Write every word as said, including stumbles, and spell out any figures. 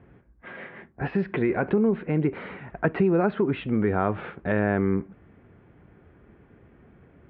This is great. I don't know if M D... I tell you what, that's what we should maybe have. Um,